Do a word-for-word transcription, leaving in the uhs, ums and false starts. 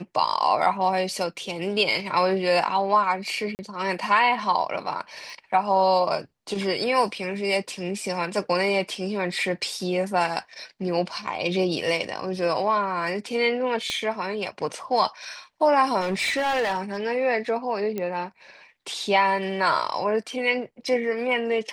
堡，然后还有小甜点啥，我就觉得啊，哇，吃食堂也太好了吧。然后就是因为我平时也挺喜欢，在国内也挺喜欢吃披萨、牛排这一类的，我就觉得哇，这天天这么吃好像也不错。后来好像吃了两三个月之后，我就觉得，天呐，我这天天就是面对